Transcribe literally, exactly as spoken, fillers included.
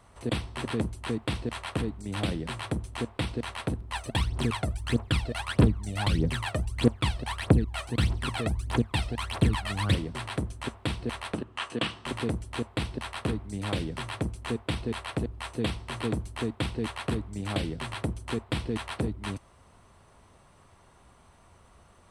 Take, take, take, take, take me higher. Take, take, take, take, take, take me higher. Take, take, take, take, take, take, take me higher. Take, take, take, take, take, take me higher. Take, take, take, take, take, take, take, take me higher. Take, take, take me.